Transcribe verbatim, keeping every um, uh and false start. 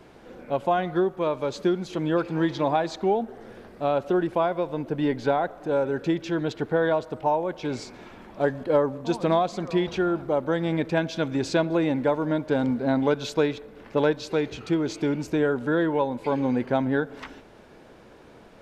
A fine group of uh, students from the Yorkton Regional High School, uh, thirty-five of them to be exact. Uh, their teacher, Mister Perry Ostapowicz, is a, a, just an awesome teacher, uh, bringing attention of the Assembly and government and, and legislation, the legislature to his students. They are very well informed when they come here.